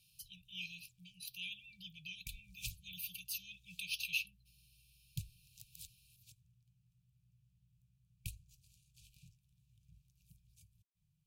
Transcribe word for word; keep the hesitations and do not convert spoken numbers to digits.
in ihrer Beurteilung die Bedeutung der Qualifikation unterstrichen.